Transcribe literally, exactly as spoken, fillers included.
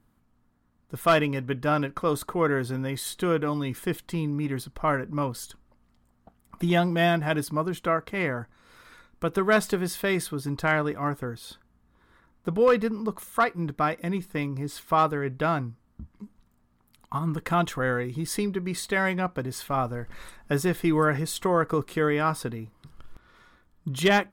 The fighting had been done at close quarters, and they stood only fifteen meters apart at most. The young man had his mother's dark hair, but the rest of his face was entirely Arthur's. The boy didn't look frightened by anything his father had done. On the contrary, he seemed to be staring up at his father, as if he were a historical curiosity. Jack